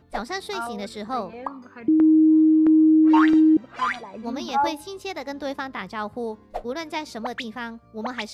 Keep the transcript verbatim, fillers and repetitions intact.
早上睡醒的时候，我们也会亲切的跟对方打招呼，无论在什么地方，我们还是